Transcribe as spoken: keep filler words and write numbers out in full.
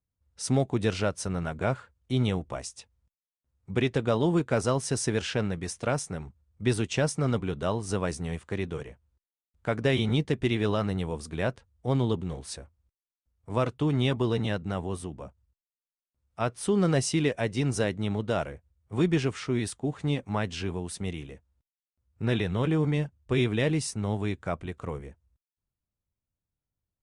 Смог удержаться на ногах и не упасть. Бритоголовый казался совершенно бесстрастным, безучастно наблюдал за вознёй в коридоре. Когда Енита перевела на него взгляд, он улыбнулся. Во рту не было ни одного зуба. Отцу наносили один за одним удары, выбежавшую из кухни мать живо усмирили. На линолеуме появлялись новые капли крови.